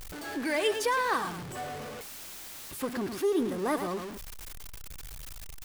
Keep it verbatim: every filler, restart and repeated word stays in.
Great job! For completing the level,